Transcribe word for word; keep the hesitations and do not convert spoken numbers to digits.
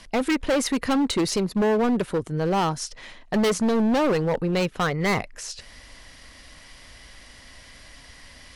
Every place we come to seems more wonderful than the last, and there's no knowing what we may find next.